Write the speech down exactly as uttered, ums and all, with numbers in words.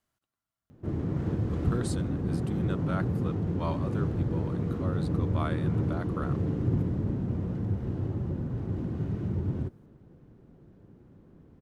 A person is doing a backflip while other people and cars go by in the background.